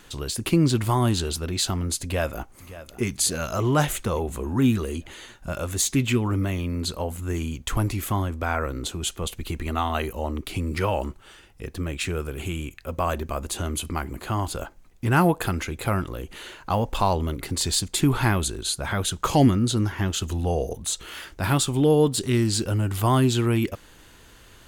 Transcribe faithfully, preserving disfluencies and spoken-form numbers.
It's the king's advisors that he summons together. It's uh, a leftover, really, uh, vestigial remains of the twenty-five barons who were supposed to be keeping an eye on King John uh, to make sure that he abided by the terms of Magna Carta. In our country currently, our Parliament consists of two houses, the House of Commons and the House of Lords. The House of Lords is an advisory